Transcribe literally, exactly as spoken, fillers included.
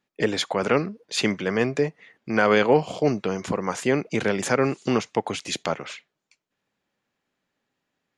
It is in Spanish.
El escuadrón, simplemente, navegó junto en formación y realizaron unos pocos disparos.